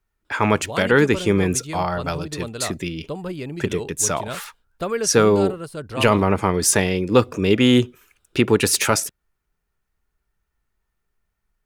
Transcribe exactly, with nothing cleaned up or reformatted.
how much better the వాణిజ్యపరంగా humans విజయం are పంతొమ్మిది relative వందల to the తొంభై ఎనిమిదిలో predict వచ్చిన itself. Tamil So, శృంగారరస John drama Bonifant was saying, look, maybe people just trust